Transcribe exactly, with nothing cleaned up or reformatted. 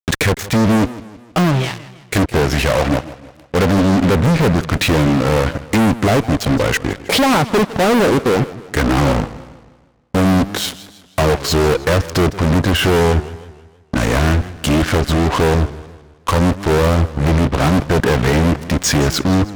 Cat Stevens. Oh ja. Kennt ihr sicher auch noch. Oder wenn Sie über Bücher diskutieren, äh, Enid Blyton zum Beispiel. Klar, Fünf Freunde und so. Genau. Und auch so erste politische, naja, Gehversuche kommen vor. Willy Brandt wird erwähnt, die C S U.